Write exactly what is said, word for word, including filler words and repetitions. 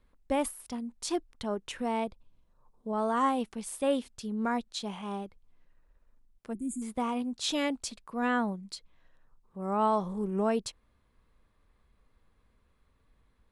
best on tiptoe tread, while I for safety march ahead. For this is that enchanted ground, where all who loiter